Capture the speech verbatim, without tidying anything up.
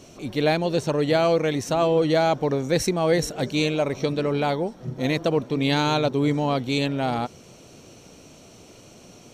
Y que la hemos desarrollado y realizado ya por décima vez aquí en la región de los lagos. En esta oportunidad la tuvimos aquí en la